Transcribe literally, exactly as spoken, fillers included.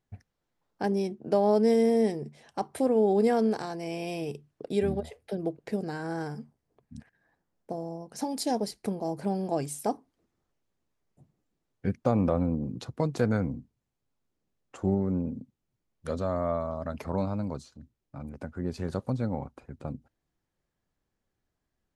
아니, 너는 앞으로 오 년 안에 이루고 음. 싶은 목표나 뭐 성취하고 싶은 거 그런 거 있어? 일단 나는 첫 번째는 좋은 여자랑 결혼하는 거지. 나는 일단 그게 제일 첫 번째인 것 같아. 일단